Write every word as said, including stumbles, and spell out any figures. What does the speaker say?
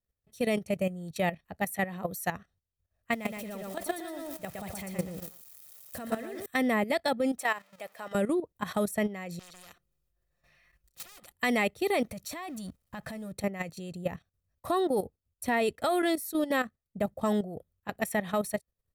kiranta da Nijar a ƙasar Hausa. Ana kiran Kwatano da Kwatano. Cameroon ana laƙabinta da Kamaru a Hausan Najeriya. Ana kiranta Chadi a Kano ta Najeriya. Congo ta yi ƙaurin suna da Kongo a ƙasar Hausa.